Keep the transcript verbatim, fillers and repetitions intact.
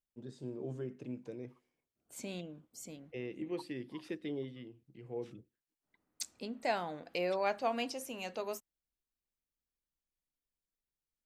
vamos dizer assim, over trinta, né? Sim, sim. É, e você, o que que você tem aí de, de hobby? Então, eu atualmente, assim, eu tô